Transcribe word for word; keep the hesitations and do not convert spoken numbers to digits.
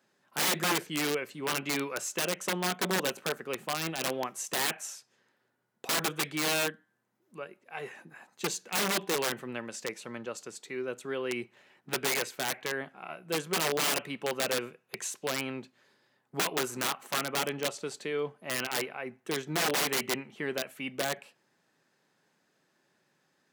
I agree with you. If you want to do aesthetics unlockable, that's perfectly fine. I don't want stats part of the gear. Like, I just, I hope they learn from their mistakes from Injustice two. That's really the biggest factor. Uh, there's been a lot of people that have explained what was not fun about Injustice two, and I, I there's no way they didn't hear that feedback.